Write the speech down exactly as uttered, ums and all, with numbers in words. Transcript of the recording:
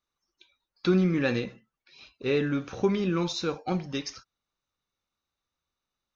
Tony Mullane est le premier lanceur ambidextre.